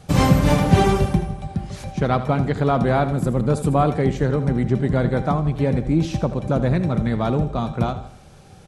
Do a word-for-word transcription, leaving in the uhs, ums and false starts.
शराब कांड के खिलाफ बिहार में जबरदस्त उबाल, कई शहरों में बीजेपी कार्यकर्ताओं ने किया नीतीश का पुतला दहन, मरने वालों का आंकड़ा